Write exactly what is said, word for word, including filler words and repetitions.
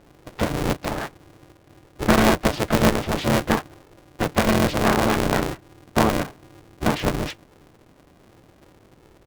toimitaan. Periaatteessa kysymys on siitä, että ihmisellä oleminen on väsymys.